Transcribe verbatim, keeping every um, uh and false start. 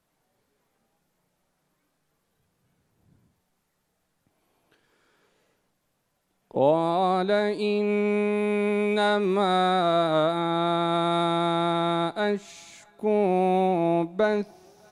قال إنما أشكو بثي